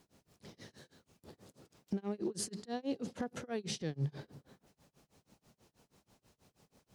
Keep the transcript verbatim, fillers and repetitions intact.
Now it was the day of preparation.